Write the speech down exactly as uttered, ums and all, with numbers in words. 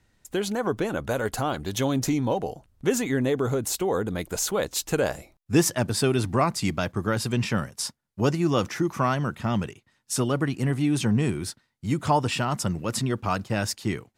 There's never been a better time to join T-Mobile. Visit your neighborhood store to make the switch today. This episode is brought to you by Progressive Insurance. Whether you love true crime or comedy, celebrity interviews or news, you call the shots on what's in your podcast queue.